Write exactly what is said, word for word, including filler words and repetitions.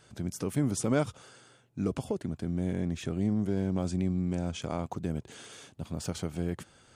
אתם מצטרפים ושמח לא פחות אם אתם נשארים ומאזינים מהשעה הקודמת. אנחנו נעשה עכשיו